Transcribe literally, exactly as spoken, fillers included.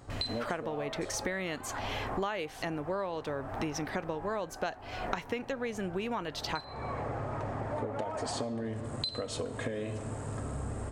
incredible way to experience life and the world, or these incredible worlds. But I think the reason we wanted to talk... Go back to summary, press OK.